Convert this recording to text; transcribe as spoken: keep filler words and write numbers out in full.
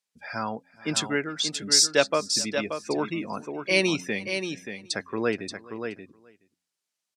how integrators, integrators can step up to be the authority on anything, anything tech related. Tech related.